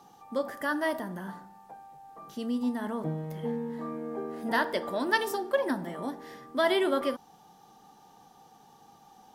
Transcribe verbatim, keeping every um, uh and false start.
僕考えたんだ。君になろうって。だってこんなにそっくりなんだよ。バレるわけが